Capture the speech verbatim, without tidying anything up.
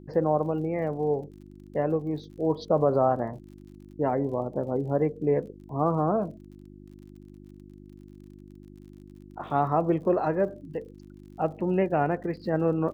ऐसे नॉर्मल नहीं है वो, कह लो कि स्पोर्ट्स का बाजार है। क्या ही बात है भाई, हर एक प्लेयर। हाँ हाँ। हाँ हाँ बिल्कुल। अगर दे- अब तुमने कहा ना क्रिस्टियानो